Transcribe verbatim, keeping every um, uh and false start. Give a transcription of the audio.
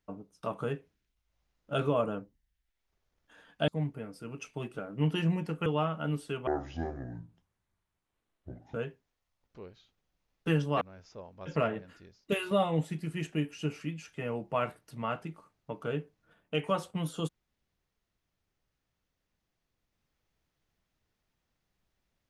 Ok? Agora, a compensa, eu vou-te explicar. Não tens muita coisa lá a não ser bares à noite. Ok? Pois. Tens lá É, não é só, a praia. basicamente isso. Tens lá um sítio fixe para ir com os teus filhos, que é o parque temático, ok? É quase como se fosse.